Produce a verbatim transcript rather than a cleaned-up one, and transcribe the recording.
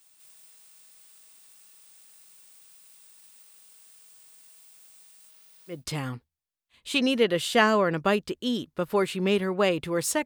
Midtown. She needed a shower and a bite to eat before she made her way to her second